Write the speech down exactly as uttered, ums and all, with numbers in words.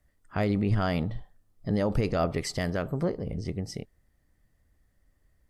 hiding behind, and the opaque object stands out completely, as you can see.